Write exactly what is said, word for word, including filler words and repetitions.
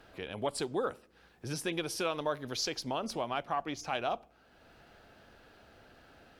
Okay, and what's it worth? Is this thing going to sit on the market for six months while my property's tied up?